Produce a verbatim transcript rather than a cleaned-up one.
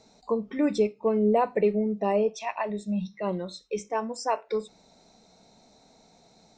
Concluye con la pregunta hecha a los mexicanos: ¿estamos aptos?